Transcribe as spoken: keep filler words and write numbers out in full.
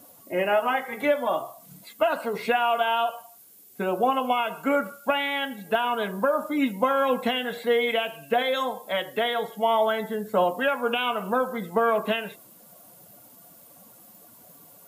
And I'd like to give a special shout out to one of my good friends down in Murfreesboro, Tennessee. That's Dale at Dale Small Engine. So if you're ever down in Murfreesboro, Tennessee,